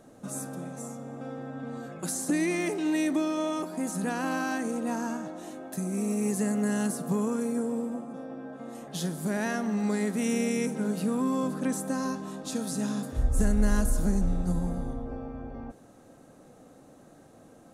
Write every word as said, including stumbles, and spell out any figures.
О сильний Бог Ізраїля, ти за нас в бою. Живем ми вірою в Христа, що взяв за нас вину.